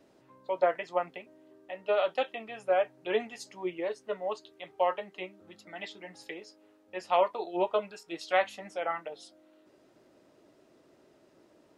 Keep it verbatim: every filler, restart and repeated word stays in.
So that is one thing. And the other thing is that during these two years, the most important thing which many students face is how to overcome these distractions around us.